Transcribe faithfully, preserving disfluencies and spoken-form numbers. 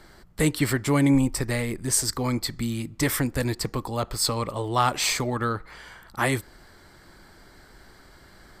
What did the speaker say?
Thank you for joining me today. This is going to be different than a typical episode, a lot shorter. I've